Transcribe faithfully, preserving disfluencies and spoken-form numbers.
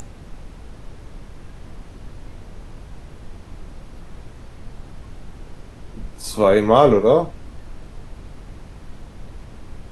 Zweimal, oder?